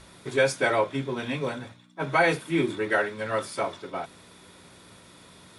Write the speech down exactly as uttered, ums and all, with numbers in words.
suggests that all people in England have biased views regarding the North-South divide.